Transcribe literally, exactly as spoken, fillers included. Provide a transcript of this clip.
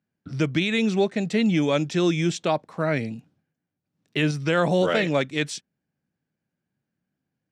the beatings will continue until you stop crying. Is their whole right. thing. Like, it's